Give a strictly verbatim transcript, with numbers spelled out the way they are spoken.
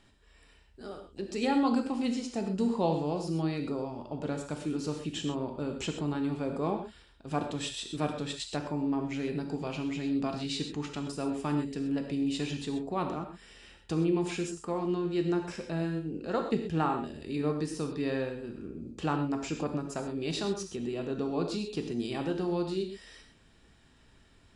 No, ja mogę powiedzieć tak duchowo z mojego obrazka filozoficzno-przekonaniowego. Wartość, wartość taką mam, że jednak uważam, że im bardziej się puszczam w zaufanie, tym lepiej mi się życie układa. To mimo wszystko no jednak e, robię plany i robię sobie plan na przykład na cały miesiąc, kiedy jadę do Łodzi, kiedy nie jadę do Łodzi.